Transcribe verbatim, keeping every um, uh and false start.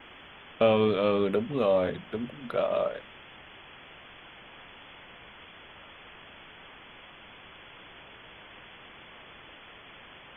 Ừ, ừ, đúng rồi, đúng rồi.